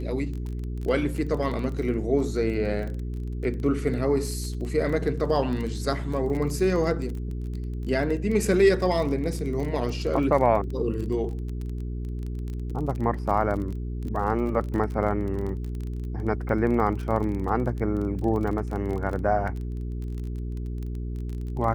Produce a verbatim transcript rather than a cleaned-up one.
أوي، وقال لي في طبعًا أماكن للغوص زي الدولفين هاوس، وفي أماكن طبعًا مش زحمة ورومانسية وهادية، يعني دي مثالية طبعًا للناس اللي هم عشاق اه طبعا، الاسترخاء والهدوء. عندك مرسى علم، عندك مثلا، احنا اتكلمنا عن شرم، عندك الجونة مثلا، الغردقة،